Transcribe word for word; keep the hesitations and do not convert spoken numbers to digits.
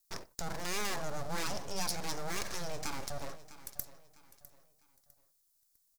tornà a l'Uruguai i es graduà en literatura.